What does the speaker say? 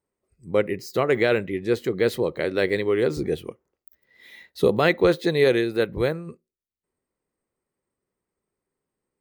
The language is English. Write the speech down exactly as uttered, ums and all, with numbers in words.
But it's not a guarantee. It's just your guesswork, like anybody else's guesswork. So my question here is that when